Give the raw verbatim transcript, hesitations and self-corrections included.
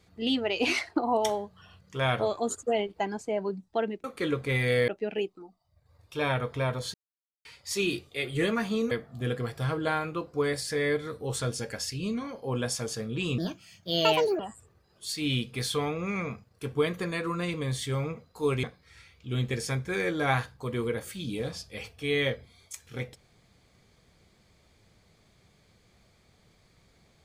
libre o, o, Claro. o suelta, no sé, voy por mi Creo que lo que... propio ritmo. Claro, claro, sí. Sí, eh, yo imagino que de lo que me estás hablando puede ser o salsa casino o la salsa en línea. Eh, sí, que son, que pueden tener una dimensión coreana. Lo interesante de las coreografías es que requieren